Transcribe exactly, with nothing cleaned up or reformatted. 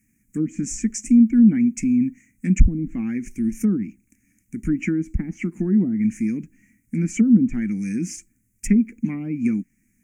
verses sixteen through nineteen and twenty-five through thirty. The preacher is Pastor Corey Wagenfield, and the sermon title is Take My Yoke.